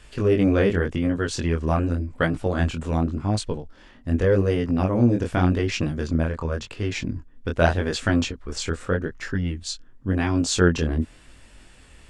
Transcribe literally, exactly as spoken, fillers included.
Calculating later at the University of London, Grenfell entered the London Hospital, and there laid not only the foundation of his medical education, but that of his friendship with Sir Frederick Treves, renowned surgeon and